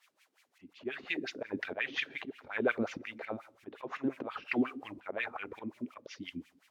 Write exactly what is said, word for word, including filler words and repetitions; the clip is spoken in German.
Die Kirche ist eine dreischiffige Pfeilerbasilika mit offenem Dachstuhl und drei halbrunden Apsiden.